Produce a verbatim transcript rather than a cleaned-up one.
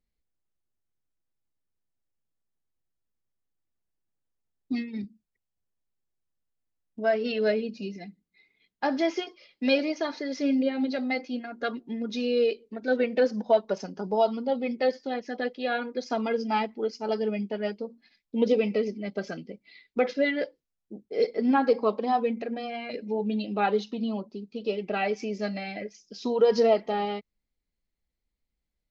हम्म। वही वही चीज है। अब जैसे मेरे हिसाब से, जैसे इंडिया में जब मैं थी ना, तब मुझे मतलब विंटर्स बहुत पसंद था, बहुत, मतलब विंटर्स तो ऐसा था कि यार मतलब समर्स ना आए पूरे साल, अगर विंटर रहे तो, तो मुझे विंटर्स इतने पसंद थे। बट फिर ए, ना देखो अपने यहाँ विंटर में वो भी नहीं, बारिश भी नहीं होती, ठीक है, ड्राई सीजन है, सूरज रहता है।